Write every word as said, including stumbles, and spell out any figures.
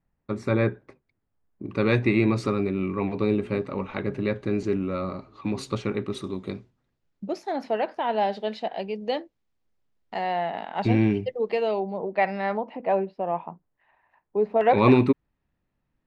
مسلسلات. تابعتي ايه مثلا الرمضان اللي فات او الحاجات اللي هي بتنزل آه، خمستاشر ابيسود وكده؟ بص انا اتفرجت على اشغال شقة جدا. آه عشان كان امم حلو كده وم- وكان مضحك قوي بصراحة. واتفرجت. وان وتو.